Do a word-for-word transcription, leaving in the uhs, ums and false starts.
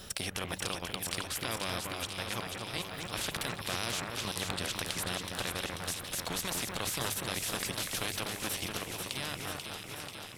hydrometeorologický ústav a vážne hej, avšak ten váš možno nebude až taký známy pre verejnosť. Skúsme si prosím vás teda vysvetliť, čo je to vôbec hydrológia.